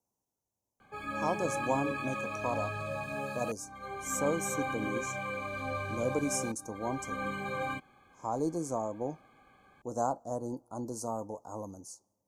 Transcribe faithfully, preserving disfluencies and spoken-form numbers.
How does one make a product that is so super niche, nobody seems to want it, highly desirable, without adding undesirable elements?